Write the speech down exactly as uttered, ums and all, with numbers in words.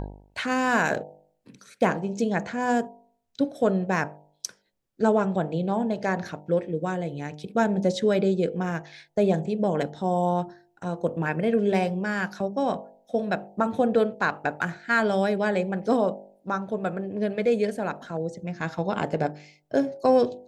ถ้าอยากจริงๆอ่ะถ้าทุกคนแบบระวังกว่านี้เนาะในการขับรถหรือว่าอะไรเงี้ยคิดว่ามันจะช่วยได้เยอะมากแต่อย่างที่บอกแหละพอเอ่อกฎหมายไม่ได้รุนแรงมากเขาก็คงแบบบางคนโดนปรับแบบอ่ะห้าร้อยว่าอะไรมันก็บางคนแบบมันเงินไม่ได้เยอะสำหรับเขาใช่ไหมคะเขาก็อาจจะแบบเออก็